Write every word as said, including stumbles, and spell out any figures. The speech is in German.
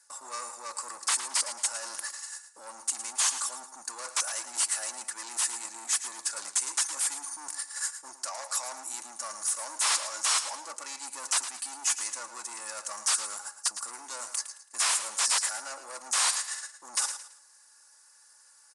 hoher, hoher Korruptionsanteil und die Menschen konnten dort eigentlich keine Quelle für ihre Spiritualität mehr finden. Und da kam eben dann Franz als Wanderprediger zu Beginn. Später wurde er ja dann zur, zum Gründer des Franziskanerordens und